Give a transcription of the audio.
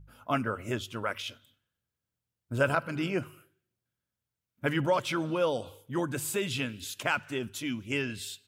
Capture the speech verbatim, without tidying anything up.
under his direction. Has that happened to you? Have you brought your will, your decisions captive to his